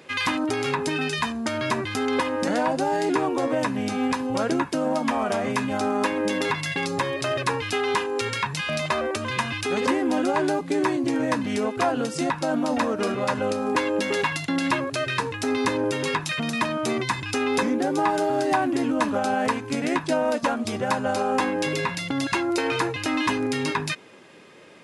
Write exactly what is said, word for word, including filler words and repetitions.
Dada ilongo beni waduto wa mora inyo Nojimo lwalo kiwinji wendi okalo siepa mawuoro lwalo Kinde moro yandi luonga ikiricho jam jidala